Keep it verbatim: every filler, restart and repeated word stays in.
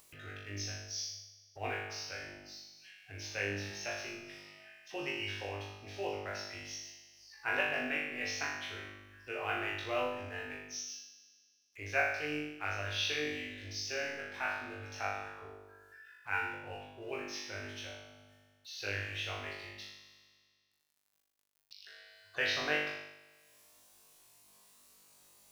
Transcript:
with incense on our stones, and stones for setting, for the ephod and for the breastpiece, and let them make me a sanctuary, that I may dwell in their midst. Exactly as I showed you concerning the pattern of the tabernacle, and of all its furniture, so you shall make it. They shall make